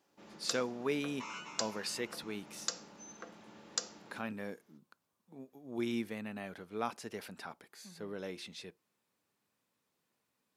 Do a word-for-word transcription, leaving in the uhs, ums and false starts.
So we, over six weeks, kind of weave in and out of lots of different topics. Mm-hmm. So relationship,